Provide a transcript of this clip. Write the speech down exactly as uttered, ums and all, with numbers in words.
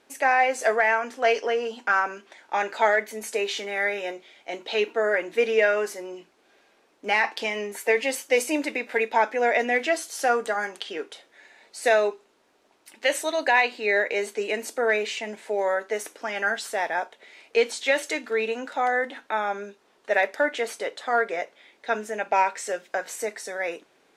these guys around lately um, on cards and stationery and, and paper and videos and napkins. They're just, they seem to be pretty popular, and they're just so darn cute. So this little guy here is the inspiration for this planner setup. It's just a greeting card um, that I purchased at Target. Comes in a box of, of six or eight.